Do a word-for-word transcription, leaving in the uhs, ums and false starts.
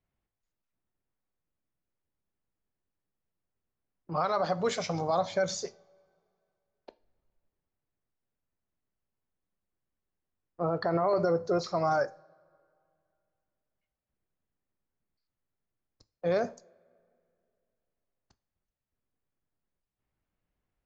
ما انا بحبوش عشان ما بعرفش ارسم. آه، كان عقده بنت وسخه معايا. ايه.